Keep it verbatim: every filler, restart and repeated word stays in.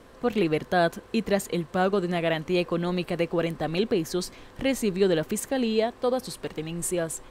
por libertad y tras el pago de una garantía económica de cuarenta mil pesos, recibió de la Fiscalía todas sus pertenencias.